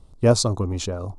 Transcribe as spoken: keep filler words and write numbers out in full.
Yes, Uncle Michel.